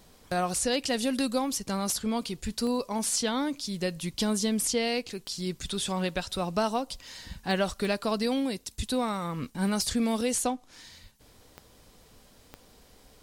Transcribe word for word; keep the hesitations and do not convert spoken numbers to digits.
Alors c'est vrai que la viole de gambe, c'est un instrument qui est plutôt ancien, qui date du quinzième siècle, qui est plutôt sur un répertoire baroque, alors que l'accordéon est plutôt un, un instrument récent.